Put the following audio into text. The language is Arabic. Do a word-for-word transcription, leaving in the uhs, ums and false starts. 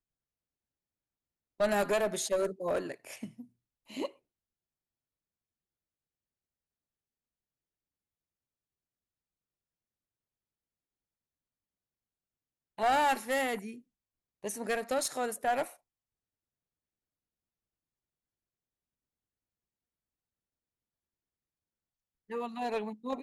وانا هجرب الشاورما واقول لك. اه عارفاها دي، بس ما جربتهاش خالص، تعرف. لا والله، رغم ان هو